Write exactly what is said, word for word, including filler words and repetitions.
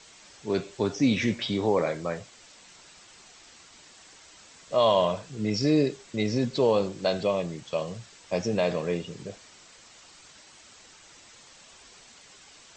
我我自己去批货来卖。哦，你是你是做男装的女装，还是哪种类型的？